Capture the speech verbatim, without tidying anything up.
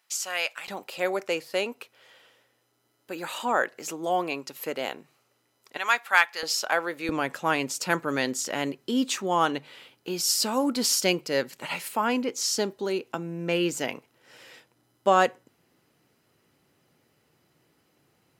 say, I don't care what they think, but your heart is longing to fit in. And in my practice, I review my clients' temperaments, and each one is so distinctive that I find it simply amazing. But